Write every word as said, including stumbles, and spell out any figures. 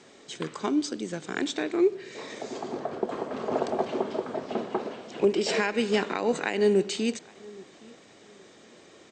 Willkommen zu dieser Veranstaltung. Und ich habe hier auch eine Notiz